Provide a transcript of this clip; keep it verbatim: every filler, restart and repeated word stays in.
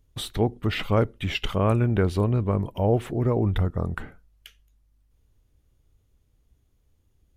Der Ausdruck beschreibt die Strahlen der Sonne beim Auf- oder Untergang.